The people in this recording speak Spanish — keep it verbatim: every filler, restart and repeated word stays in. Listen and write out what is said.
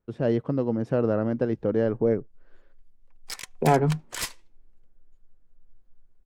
Entonces ahí es cuando comienza verdaderamente la historia del juego. Claro.